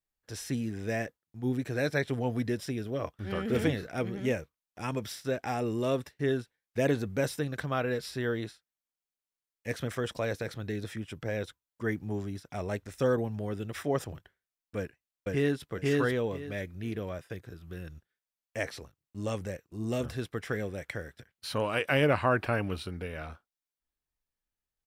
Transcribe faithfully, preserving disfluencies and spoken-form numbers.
to see that movie, because that's actually one we did see as well. Mm-hmm. The thing is, I, mm-hmm. yeah, I'm upset. I loved his. That is the best thing to come out of that series. X-Men First Class, X-Men Days of Future Past, great movies. I like the third one more than the fourth one, but but his portrayal his, of his, Magneto, I think, has been excellent. Love that. Loved yeah. his portrayal of that character. So I, I had a hard time with Zendaya.